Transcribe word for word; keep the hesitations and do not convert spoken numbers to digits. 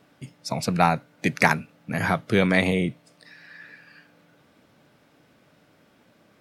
สองสัปดาห์ติดกันนะครับเพื่อไม่ให้